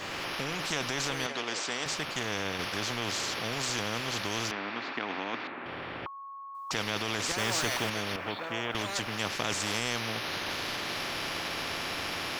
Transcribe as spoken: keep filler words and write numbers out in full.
Um que é desde a minha adolescência, que é desde os meus onze anos, doze anos, que é o rock. Que é a minha adolescência como roqueiro, tive minha fase emo.